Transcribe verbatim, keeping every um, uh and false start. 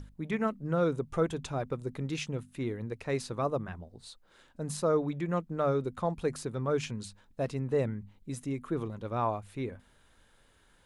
We do not know the prototype of the condition of fear in the case of other mammals, and so we do not know the complex of emotions that in them is the equivalent of our fear.